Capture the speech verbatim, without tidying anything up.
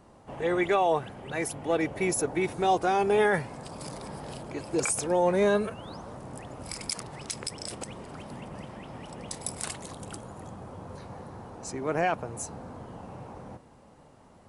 There we go. Nice bloody piece of beef melt on there. Get this thrown in. See what happens.